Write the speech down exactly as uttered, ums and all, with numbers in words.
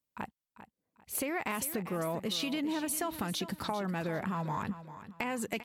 Sarah asked the girl if she didn't have a cell phone she could call her mother at home on. As a